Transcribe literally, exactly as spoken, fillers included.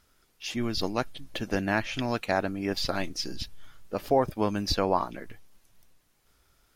She was elected to the National Academy of Sciences, the fourth woman so honored.